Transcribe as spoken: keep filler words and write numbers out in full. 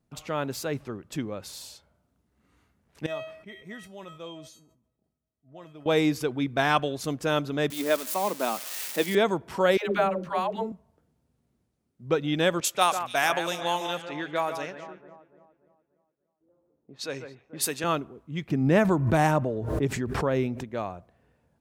God's trying to say through it to us. Now, here, here's one of those, one of the ways that we babble sometimes and maybe you haven't thought about. Have you ever prayed about a problem, but you never stopped babbling long enough to hear God's answer? You say, you say, John, you can never babble if you're praying to God.